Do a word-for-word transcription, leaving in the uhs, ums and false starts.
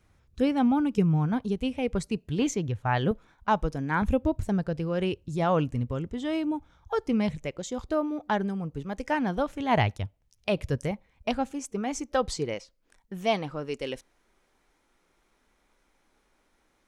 Το είδα μόνο και μόνο γιατί είχα υποστεί πλήση εγκεφάλου από τον άνθρωπο που θα με κατηγορεί για όλη την υπόλοιπη ζωή μου ότι μέχρι τα είκοσι οκτώ μου αρνούμουν πεισματικά να δω φιλαράκια. Έκτοτε έχω αφήσει στη μέση top σειρές. Δεν έχω δει τελευταία.